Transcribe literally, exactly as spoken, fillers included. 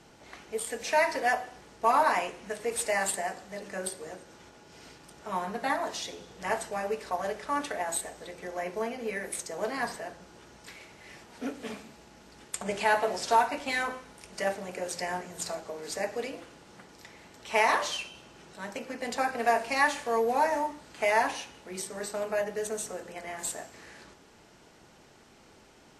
It's subtracted up by the fixed asset that it goes with on the balance sheet. That's why we call it a contra asset, but if you're labeling it here, it's still an asset. The capital stock account definitely goes down in stockholders' equity. Cash, I think we've been talking about cash for a while. Cash, resource owned by the business, so it'd be an asset.